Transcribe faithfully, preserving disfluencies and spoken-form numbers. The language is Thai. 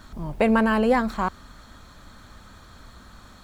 อ๋อเป็นมานานหรือยังคะ